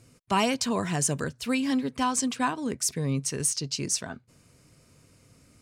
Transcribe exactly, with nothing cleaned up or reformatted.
Viator has over three hundred thousand travel experiences to choose from.